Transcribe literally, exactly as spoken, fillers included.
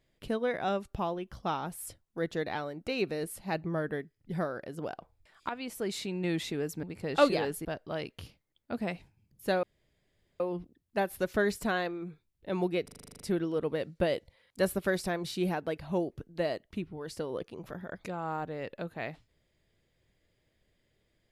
Killer of Polly Klaas, Richard Allen Davis, had murdered her as well. Obviously, she knew she was because oh, she yeah. was, but like, okay. So, so that's the first time, and we'll get to it a little bit, but that's the first time she had like hope that people were still looking for her. Got it. Okay.